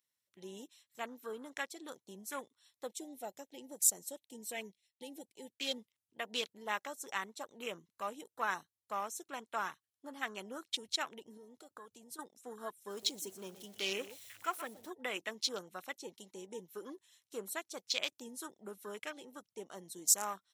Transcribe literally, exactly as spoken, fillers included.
lý gắn với nâng cao chất lượng tín dụng, tập trung vào các lĩnh vực sản xuất kinh doanh, lĩnh vực ưu tiên, đặc biệt là các dự án trọng điểm có hiệu quả, có sức lan tỏa. Ngân hàng Nhà nước chú trọng định hướng cơ cấu tín dụng phù hợp với chuyển dịch nền kinh tế, góp phần thúc đẩy tăng trưởng và phát triển kinh tế bền vững, kiểm soát chặt chẽ tín dụng đối với các lĩnh vực tiềm ẩn rủi ro,